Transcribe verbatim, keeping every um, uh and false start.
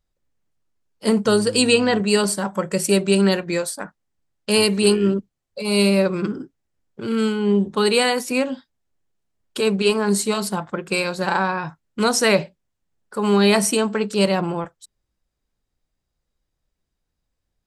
Entonces, y bien Mm, nerviosa, porque sí es bien nerviosa. Es ok. bien, eh, mm, podría decir que es bien ansiosa, porque, o sea, no sé, como ella siempre quiere amor.